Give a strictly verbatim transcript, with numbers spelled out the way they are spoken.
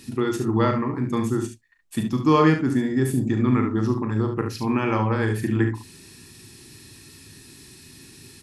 dentro de ese lugar, ¿no? Entonces, si tú todavía te sigues sintiendo nervioso con esa persona a la hora de decirle